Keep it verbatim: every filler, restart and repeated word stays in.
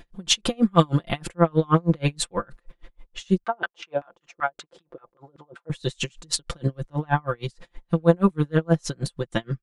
When she came home after a long day's work, she thought she ought to try to keep up a little of her sister's discipline with the Lowries, and went over their lessons with them.